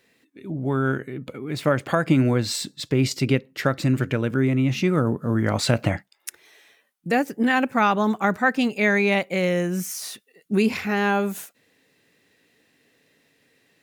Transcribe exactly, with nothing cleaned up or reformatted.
were, as far as parking, was space to get trucks in for delivery any issue, or, or were you all set there? That's not a problem. Our parking area is, we have